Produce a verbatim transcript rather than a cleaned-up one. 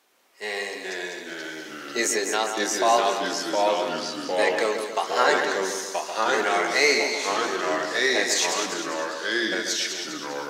And uh, is it not the Father that goes behind us in our age, has children?